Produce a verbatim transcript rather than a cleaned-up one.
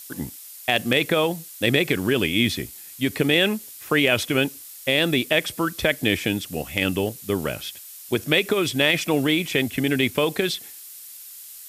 At Maaco, they make it really easy. You come in, free estimate, and the expert technicians will handle the rest. With Maaco's national reach and community focus,